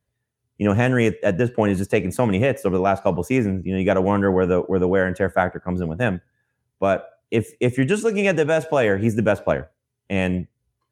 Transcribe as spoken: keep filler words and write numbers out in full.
you know, Henry at, at this point is just taking so many hits over the last couple of seasons. You know, you got to wonder where the where the wear and tear factor comes in with him. But if if you're just looking at the best player, he's the best player. And